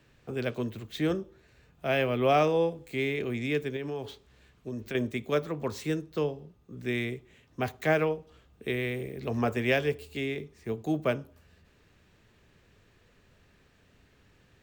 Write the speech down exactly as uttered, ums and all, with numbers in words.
de la construcción ha evaluado que hoy día tenemos un treinta y cuatro por ciento de más caro eh, los materiales que se ocupan